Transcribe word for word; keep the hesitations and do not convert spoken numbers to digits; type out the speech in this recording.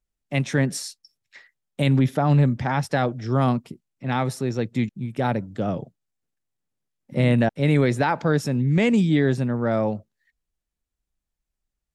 entrance, and we found him passed out drunk. And obviously he's like, dude, you got to go. And uh, anyways, that person many years in a row